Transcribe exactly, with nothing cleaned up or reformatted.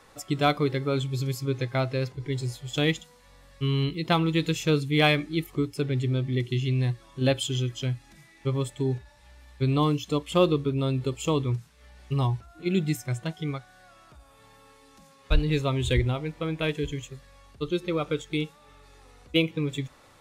Dako i tak dalej, żeby zrobić sobie te K T S P pięćdziesiąt sześć. Mm, I tam ludzie też się rozwijają i wkrótce będziemy robili jakieś inne, lepsze rzeczy. Po prostu brnąć do przodu, brnąć do przodu. No i ludziska z takim mak... Fajnie się z wami żegna, więc pamiętajcie oczywiście o czystej łapeczki, pięknym oczywiście